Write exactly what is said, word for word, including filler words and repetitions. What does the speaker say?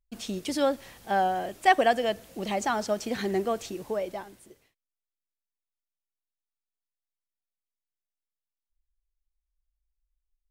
体，就是说，呃，再回到这个舞台上的时候，其实很能够体会这样子。